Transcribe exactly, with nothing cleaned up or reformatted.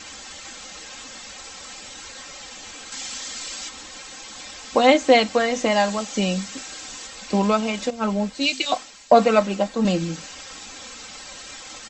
Puede ser, puede ser algo así. ¿Tú lo has hecho en algún sitio o te lo aplicas tú mismo?